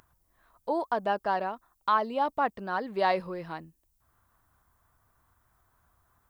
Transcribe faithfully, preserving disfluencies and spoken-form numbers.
ਉਹ ਅਦਾਕਾਰਾ ਆਲੀਆ ਭੱਟ ਨਾਲ ਵਿਆਹੇ ਹੋਏ ਹਨ।